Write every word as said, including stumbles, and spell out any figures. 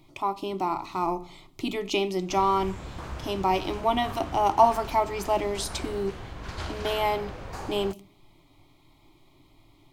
talking about how Peter, James, and John came by. In one of uh, Oliver Cowdery's letters to a man named